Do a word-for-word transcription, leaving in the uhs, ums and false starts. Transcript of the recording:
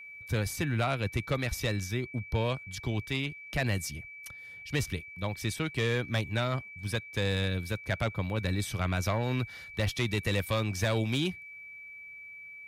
cellulaire a été commercialisé ou pas du côté canadien. Je m'explique. Donc, c'est sûr que maintenant, vous êtes euh, vous êtes capable comme moi d'aller sur Amazon, d'acheter des téléphones Xiaomi.